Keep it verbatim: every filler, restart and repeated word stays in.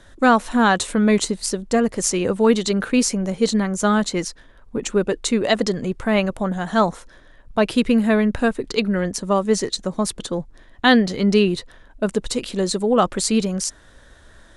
Ralph had, from motives of delicacy, avoided increasing the hidden anxieties, which were but too evidently preying upon her health, by keeping her in perfect ignorance of our visit to the hospital, and, indeed, of the particulars of all our proceedings.